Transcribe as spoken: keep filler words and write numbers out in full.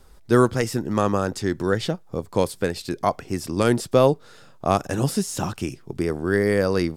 The replacement in my mind to Berisha, who of course finished up his loan spell. Uh, and also Saki will be a really